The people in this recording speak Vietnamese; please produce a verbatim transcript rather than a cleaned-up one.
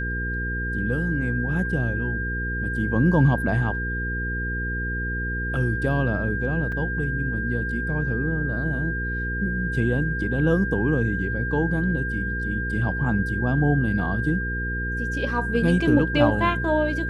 Chị lớn hơn em quá trời luôn, mà chị vẫn còn học đại học. Ừ, cho là ừ cái đó là tốt đi, nhưng mà giờ chị coi thử là hả, chị đã chị đã lớn tuổi rồi thì chị phải cố gắng để chị chị chị học hành, chị qua môn này nọ chứ. Thì chị học vì những ngay cái từ mục lúc tiêu đầu. khác thôi chứ